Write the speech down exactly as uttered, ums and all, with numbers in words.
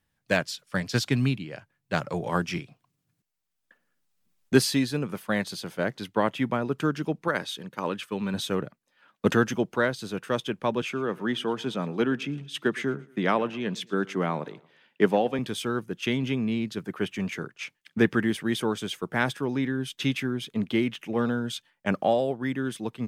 That's franciscan media dot org. This season of The Francis Effect is brought to you by Liturgical Press in Collegeville, Minnesota. Liturgical Press is a trusted publisher of resources on liturgy, scripture, theology, and spirituality, evolving to serve the changing needs of the Christian church. They produce resources for pastoral leaders, teachers, engaged learners, and all readers looking